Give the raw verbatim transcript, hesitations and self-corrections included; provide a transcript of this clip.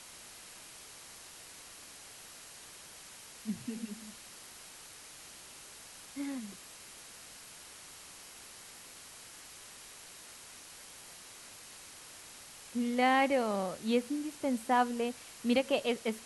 Claro, y es indispensable. Mira que es, es